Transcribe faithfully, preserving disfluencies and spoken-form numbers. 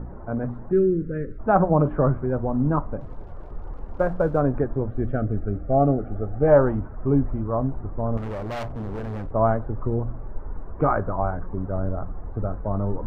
and they're still, they still haven't won a trophy, they've won nothing. Best they've done is get to obviously a Champions League final, which was a very fluky run to the final. They got a last minute win against Ajax, of course. Gutted that Ajax didn't go that, to that final.